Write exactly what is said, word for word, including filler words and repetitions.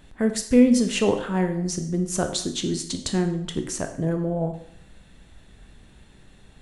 Her experience of short hirings had been such that she was determined to accept no more.